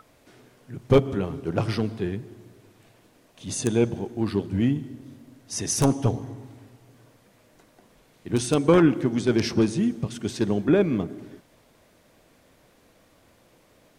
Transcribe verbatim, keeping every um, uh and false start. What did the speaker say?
le peuple de l'Argentais, qui célèbre aujourd'hui ses cent ans. Et le symbole que vous avez choisi, parce que c'est l'emblème